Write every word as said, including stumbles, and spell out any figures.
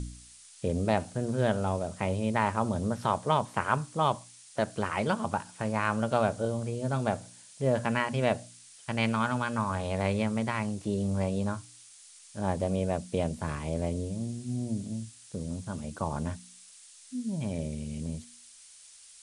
เห็นแบบเพื่อนๆเราแบบใครที่ได้เขาเหมือนมาสอบรอบสามรอบแบบหลายรอบอะพยายามแล้วก็แบบเออบางทีก็ต้องแบบเลือกคณะที่แบบคะแนนน้อยลงมาหน่อยอะไรเงี้ยไม่ได้จริงๆอะไรอย่างนี้เนาะอาจจะมีแบบเปลี่ยนสายอะไรอย่างนี้ถึงสมัยก่อนนะเออนี่